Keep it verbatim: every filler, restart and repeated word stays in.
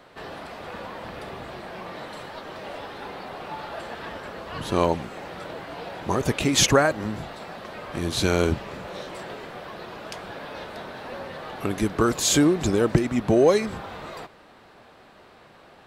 So Martha K. Stratton is uh, going to give birth soon to their baby boy.